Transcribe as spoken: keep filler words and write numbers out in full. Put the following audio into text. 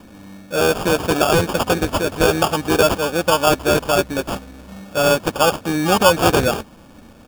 für, für eine einverständliche Situation machen wir das Ritterrad weltweit mit äh, gebrauchten Motoren, würde ja.